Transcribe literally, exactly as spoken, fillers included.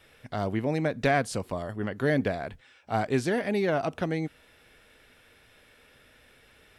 Uh, we've only met Dad so far. We met Granddad. Uh, is there any uh, upcoming